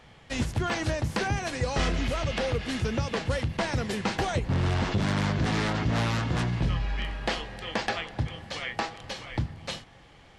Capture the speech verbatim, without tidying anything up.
Scream insanity, or if you ever go to peace, another great fan of me. Break!